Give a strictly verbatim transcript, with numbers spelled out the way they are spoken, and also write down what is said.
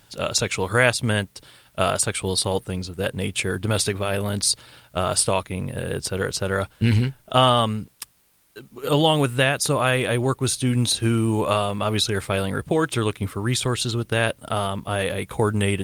uh, sexual harassment, uh, sexual assault, things of that nature, domestic violence, uh, stalking, et cetera, et cetera. Mm-hmm. Um, along with that, so I, I work with students who um, obviously are filing reports or looking for resources with that. Um, I, I coordinate